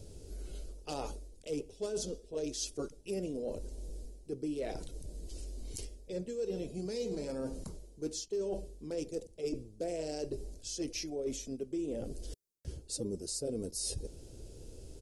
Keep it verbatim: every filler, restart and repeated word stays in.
uh, a pleasant place for anyone to be at. And do it in a humane manner, but still make it a bad situation to be in. Some of the sentiments